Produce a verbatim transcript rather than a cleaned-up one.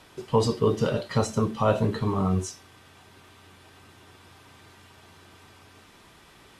It is possible to add custom Python commands.